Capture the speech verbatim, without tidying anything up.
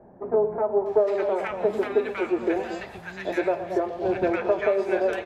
It will travel slowly about six positions, and the left jump will then cross over the